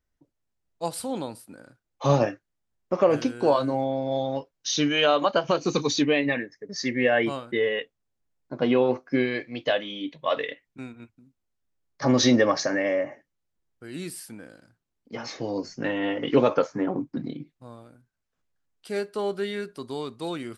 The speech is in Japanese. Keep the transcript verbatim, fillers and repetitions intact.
あ、そうなんすね。はい。だかへら結構あえ。のー渋谷、またまあちょっとそこ渋谷になるんですけど、渋谷行っはて、なんか洋服見たりとかでい。うんうんうん。楽しんでましたね。えいいっすね。いや、そうですね。よかったですね、本当に。はい。系統で言うとどう、どういう